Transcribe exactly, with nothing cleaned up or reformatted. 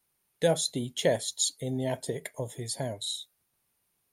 Dusty chests in the attic of his house.